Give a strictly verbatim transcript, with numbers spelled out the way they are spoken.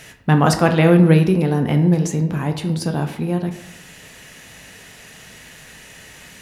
Man må også godt lave en rating eller en anmeldelse inde på iTunes, så der er flere, der